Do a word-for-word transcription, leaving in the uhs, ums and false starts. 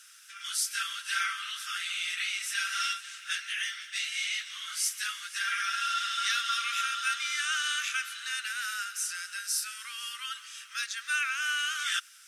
مستودع الخير ذهب أنعم به مستودعا يا مرحبا يا حفلنا ساد السرور مجمعا